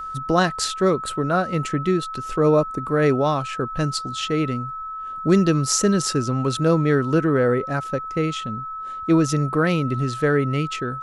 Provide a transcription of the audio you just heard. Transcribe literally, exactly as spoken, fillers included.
Black strokes were not introduced to throw up the gray wash or penciled shading. Wyndham's cynicism was no mere literary affectation. It was ingrained in his very nature.